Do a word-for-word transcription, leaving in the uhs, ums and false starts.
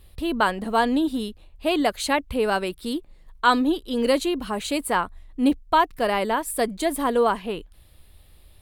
मराठी बांधवांनीही हे लक्षात ठेवावे की, आम्ही इंग्रजी भाषेचा निःपात करायला सज्ज झालो आहे.